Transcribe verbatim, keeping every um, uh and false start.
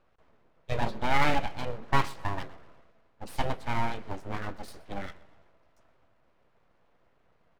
He was buried in Pressburg. The cemetery has now disappeared.